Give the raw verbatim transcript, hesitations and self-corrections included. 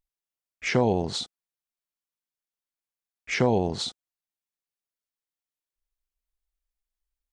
shoals, shoals.